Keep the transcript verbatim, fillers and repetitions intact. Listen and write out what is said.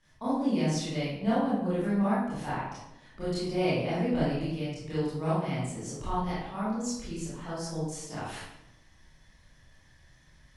Only yesterday, no one would have remarked the fact, but today everybody began to build romances upon that harmless piece of household stuff.